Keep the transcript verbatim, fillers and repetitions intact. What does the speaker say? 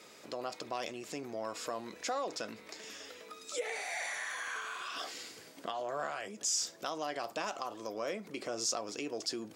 Don't have to buy anything more from Charlton. Yeah! Alright. Now that I got that out of the way, because I was able to